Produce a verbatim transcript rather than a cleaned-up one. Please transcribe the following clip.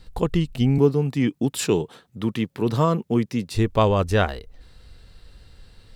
সবকটি কিংবদন্তির উৎস দুটি প্রধান ঐতিহ্যে পাওয়া যায়।